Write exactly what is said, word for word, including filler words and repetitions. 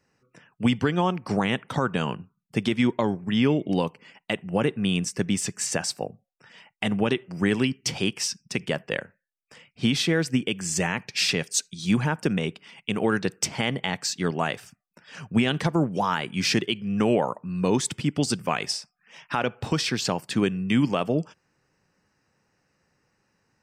We bring on Grant Cardone to give you a real look at what it means to be successful and what it really takes to get there. He shares the exact shifts you have to make in order to ten X your life. We uncover why you should ignore most people's advice, how to push yourself to a new level,